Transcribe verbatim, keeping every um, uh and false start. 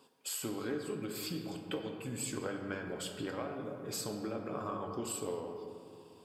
Ce réseau de fibres tordues sur elles-mêmes en spirale est semblable à un ressort.